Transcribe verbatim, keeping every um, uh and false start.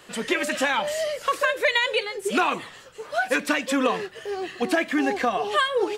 So give us a towel. I'll phone for an ambulance. No! What? It'll take too long. We'll take her in the car. No!